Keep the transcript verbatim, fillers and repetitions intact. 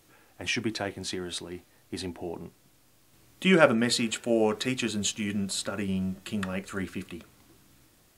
and should be taken seriously is important. Do you have a message for teachers and students studying Kinglake three fifty?